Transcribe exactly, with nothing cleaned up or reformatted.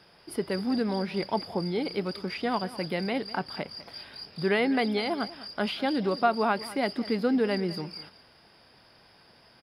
C'est à vous de manger en premier et votre chien aura sa gamelle après. De la même manière, un chien ne doit pas avoir accès à toutes les zones de la maison.